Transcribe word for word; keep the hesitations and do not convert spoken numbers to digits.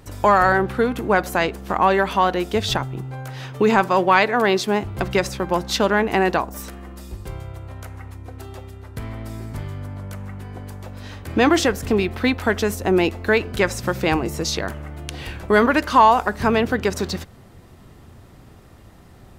or our improved website for all your holiday gift shopping. We have a wide arrangement of gifts for both children and adults. Memberships can be pre-purchased and make great gifts for families this year. Remember to call or come in for gift certificates.